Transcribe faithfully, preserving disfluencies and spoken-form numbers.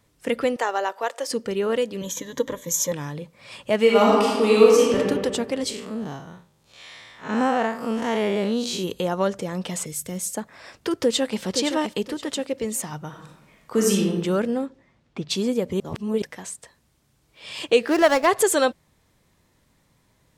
Frequentava la quarta superiore di un istituto professionale e aveva occhi curiosi per tutto ciò che la circondava. Amava raccontare agli amici e a volte anche a se stessa tutto ciò che faceva tutto ciò che e tutto ciò che pensava. Così un giorno decise di aprire un podcast. E quella ragazza sono